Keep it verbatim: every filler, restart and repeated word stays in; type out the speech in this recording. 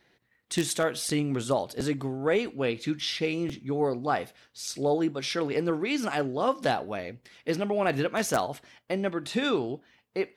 to start seeing results. It's a great way to change your life slowly but surely. And the reason I love that way is, number one, I did it myself. And number two, it